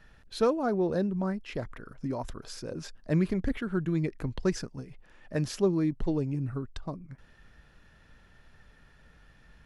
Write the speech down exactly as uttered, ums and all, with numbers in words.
So I will end my chapter, the authoress says, and we can picture her doing it complacently and slowly pulling in her tongue.